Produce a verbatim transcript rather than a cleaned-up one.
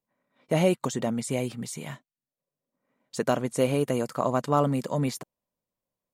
ja heikkosydämisiä ihmisiä. Se tarvitsee heitä, jotka ovat valmiit omista